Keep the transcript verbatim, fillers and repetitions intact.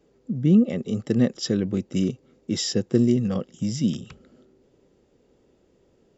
being an Internet celebrity is certainly not easy